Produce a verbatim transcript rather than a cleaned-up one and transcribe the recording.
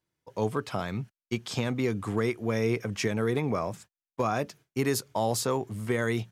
over time. It can be a great way of generating wealth, but it is also very